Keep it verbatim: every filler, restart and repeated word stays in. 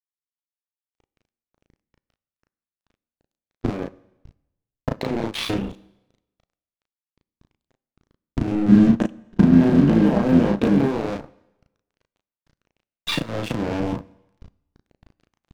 어떤 거 혹시 음, 운동 아니면 어떤 거 싫어하시나요?